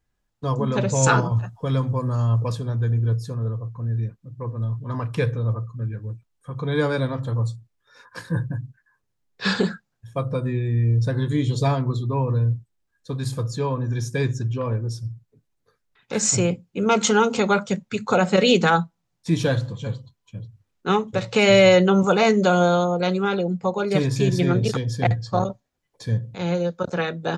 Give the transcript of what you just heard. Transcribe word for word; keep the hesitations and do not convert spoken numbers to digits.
No, quella è un po', Interessante. quella è un po' una, quasi una denigrazione della falconeria, è proprio una, una macchietta della falconeria quella. Falconeria vera è un'altra cosa. È fatta di sacrificio, sangue, sudore, soddisfazioni, tristezze, gioie. Questo. Eh sì, immagino anche qualche piccola ferita, Sì, certo, certo, certo, no? certo, sì, sì. Perché non volendo l'animale un po' con gli Sì, sì, artigli, non sì, dico sì, sì, sì, ecco, sì. eh, potrebbe.